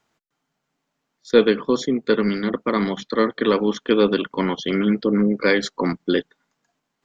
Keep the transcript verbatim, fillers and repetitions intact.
Se dejó sin terminar para mostrar que la búsqueda del conocimiento nunca es completa.